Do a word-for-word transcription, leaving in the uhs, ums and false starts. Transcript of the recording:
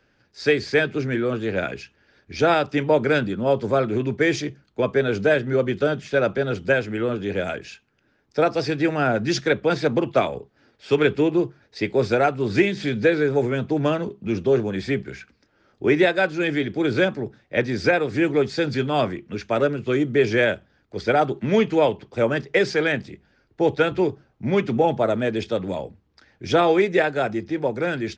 seiscentos milhões de reais. Já Timbó Grande, no Alto Vale do Rio do Peixe, com apenas dez mil habitantes, terá apenas dez milhões de reais. Trata-se de uma discrepância brutal, sobretudo se considerados os índices de desenvolvimento humano dos dois municípios. O I D H de Joinville, por exemplo, é de zero vírgula oitocentos e nove nos parâmetros do I B G E, considerado muito alto, realmente excelente, portanto, muito bom para a média estadual. Já o I D H de Timbó Grande